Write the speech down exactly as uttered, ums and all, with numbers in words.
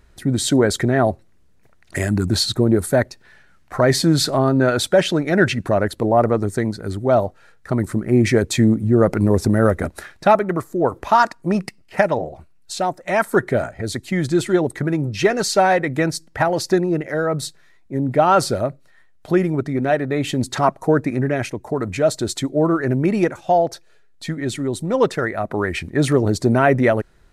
through the Suez Canal. And uh, this is going to affect prices on uh, especially energy products, but a lot of other things as well, coming from Asia to Europe and North America. Topic number four, pot meet kettle. South Africa has accused Israel of committing genocide against Palestinian Arabs in Gaza, pleading with the United Nations top court, the International Court of Justice, to order an immediate halt to Israel's military operation. Israel has denied the allegation.